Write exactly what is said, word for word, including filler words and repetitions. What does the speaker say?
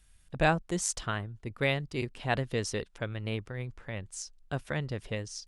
About this time the Grand Duke had a visit from a neighboring prince, a friend of his.